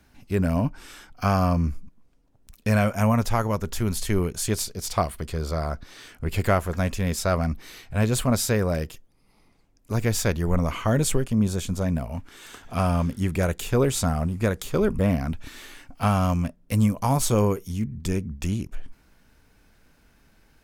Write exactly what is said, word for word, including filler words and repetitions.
you know? Um, and I, I want to talk about the tunes too. See, it's it's tough because uh, we kick off with nineteen eighty-seven, and I just want to say, like, like I said, you're one of the hardest working musicians I know. Um, you've got a killer sound. You've got a killer band. Um, and you also, you dig deep.